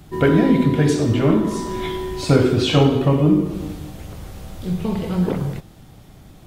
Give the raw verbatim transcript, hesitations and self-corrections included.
But yeah, you can place it on joints. So if there's shoulder problem, you plonk it on that one.